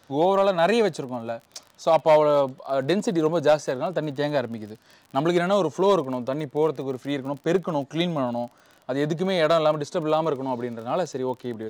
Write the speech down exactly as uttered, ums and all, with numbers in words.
ஓவராலாக நிறைய வச்சுருக்கோம்ல. ஸோ அப்போ அவ்வளோ டென்சிட்டி ரொம்ப ஜாஸ்தியாக இருக்கனால தண்ணி தேங்க ஆரம்பிக்குது. நம்மளுக்கு என்னென்னா ஒரு ஃப்ளோ இருக்கணும், தண்ணி போகிறதுக்கு ஒரு ஃப்ரீ இருக்கணும், பெருக்கணும், க்ளீன் பண்ணணும், அது எதுக்குமே இடம் இல்லாமல் டிஸ்டர்ப் இல்லாமல் இருக்கணும் அப்படின்றனால சரி ஓகே இப்படி